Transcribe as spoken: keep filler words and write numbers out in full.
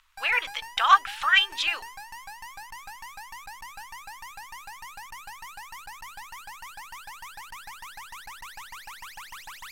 Where did the dog find you?